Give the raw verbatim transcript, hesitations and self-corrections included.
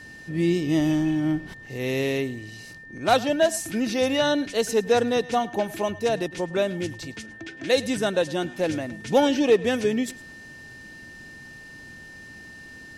bien. Hey. La jeunesse nigérienne est ces derniers temps confrontée à des problèmes multiples. Ladies and gentlemen, bonjour et bienvenue